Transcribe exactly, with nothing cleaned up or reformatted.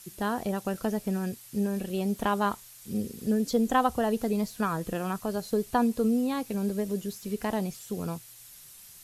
era qualcosa che non, non rientrava, non c'entrava con la vita di nessun altro, era una cosa soltanto mia che non dovevo giustificare a nessuno.